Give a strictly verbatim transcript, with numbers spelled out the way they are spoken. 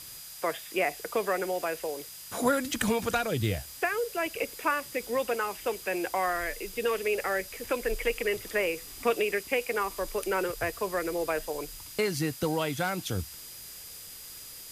But yes, a cover on a mobile phone. Where did you come up with that idea? Sounds like it's plastic rubbing off something, or do you know what I mean, or something clicking into place, putting either taking off or putting on a, a cover on a mobile phone. Is it the right answer?